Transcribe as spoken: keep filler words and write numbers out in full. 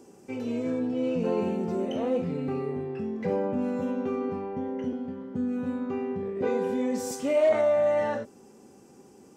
You need to anchor you. If you're scared